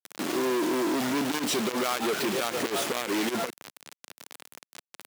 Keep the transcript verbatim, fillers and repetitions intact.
u, u buduće događati takve stvari ili